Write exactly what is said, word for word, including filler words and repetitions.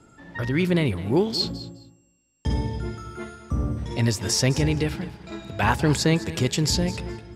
Are there even any rules? And is the sink any different? The bathroom sink, the kitchen sink?